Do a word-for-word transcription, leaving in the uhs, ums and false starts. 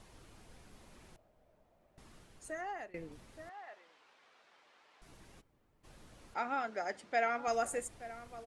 Sério? Sério? Aham, tipo, era uma avaliação,